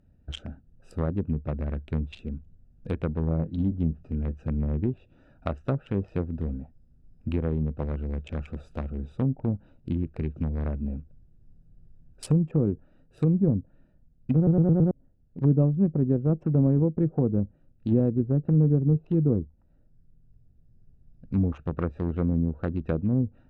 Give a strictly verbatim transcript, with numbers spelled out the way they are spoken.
Саша, свадебный подарок Кёнсим. Это была единственная ценная вещь, оставшаяся в доме. Героиня положила чашу в старую сумку и крикнула родным. «Сунчоль, Сунгён, вы должны продержаться до моего прихода. Я обязательно вернусь с едой». Муж попросил жену не уходить одной,